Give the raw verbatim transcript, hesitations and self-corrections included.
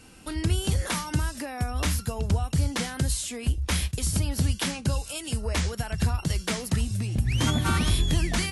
When me and all my girls go walking down the street, it seems we can't go anywhere without a car that goes beep beep.